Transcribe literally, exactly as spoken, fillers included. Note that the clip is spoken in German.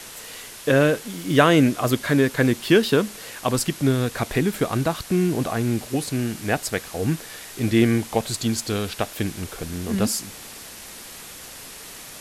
Äh, jein, also keine, keine Kirche, aber es gibt eine Kapelle für Andachten und einen großen Mehrzweckraum, in dem Gottesdienste stattfinden können. Und mhm. das